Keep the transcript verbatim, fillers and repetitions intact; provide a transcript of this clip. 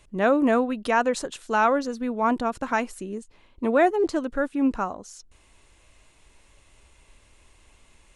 No, no, we gather such flowers as we want off the high seas, and wear them till the perfume palls.